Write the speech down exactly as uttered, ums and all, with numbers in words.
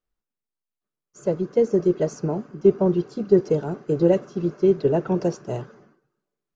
Sa vitesse de déplacement dépend du type de terrain et de l'activité de l'acanthastère.